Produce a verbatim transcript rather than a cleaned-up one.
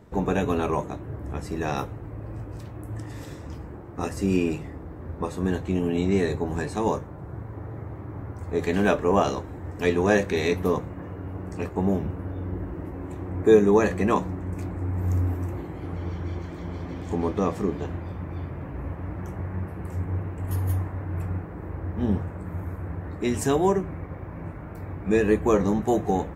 comparar con la roja, así la así más o menos tienen una idea de cómo es el sabor. El que no lo ha probado, hay lugares que esto es común, pero hay lugares que no, como toda fruta. mm. El sabor me recuerda un poco